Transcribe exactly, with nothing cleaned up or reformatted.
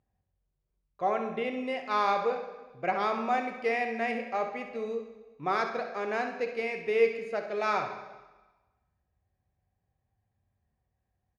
कौंडिन्य आब ब्राह्मणकेँ नहि अपितु मात्र अनन्तकेँ देखि सकलाह।